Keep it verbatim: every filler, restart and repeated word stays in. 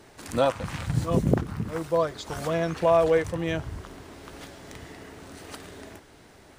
Nothing. Nothing. No bites. The wind fly away from you.